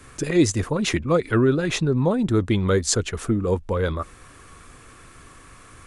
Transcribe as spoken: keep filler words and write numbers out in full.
Dazed if I should like a relation of mine to have been made such a fool of by a man.